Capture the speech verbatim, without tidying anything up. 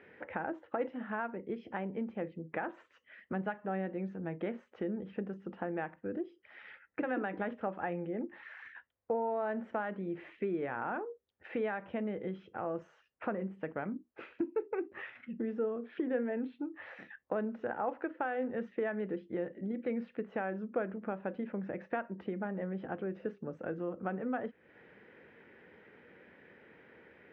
Podcast. Heute habe ich einen Interviewgast. Man sagt neuerdings immer Gästin. Ich finde das total merkwürdig. Können wir mal gleich drauf eingehen. Und zwar die Fea. Fea kenne ich aus von Instagram. Wie so viele Menschen. Und äh, aufgefallen ist Fea mir durch ihr Lieblingsspezial super duper Vertiefungsexpertenthema, nämlich Adultismus. Also wann immer ich